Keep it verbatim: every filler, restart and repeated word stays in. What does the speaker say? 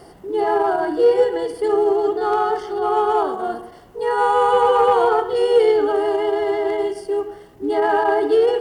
Няємесю нашла, ня білесю, ня